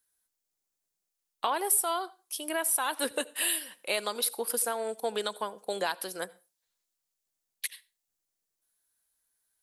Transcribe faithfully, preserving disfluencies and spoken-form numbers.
Olha só, que engraçado. É, nomes curtos não combinam com, com gatos, né?